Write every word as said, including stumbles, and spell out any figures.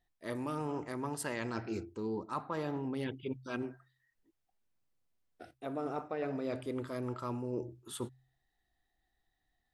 Emang emang seenak itu. Apa yang meyakinkan emang apa yang meyakinkan kamu sup-